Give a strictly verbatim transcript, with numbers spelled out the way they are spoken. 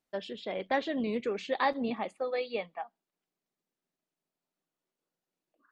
的是谁，但是女主是安妮海瑟薇演的。